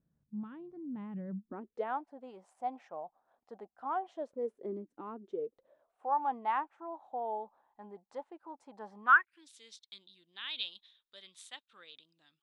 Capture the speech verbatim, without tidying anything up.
Mind and matter, brought down to the essential, to the consciousness in its object, form a natural whole, and the difficulty does not consist in uniting, but in separating them.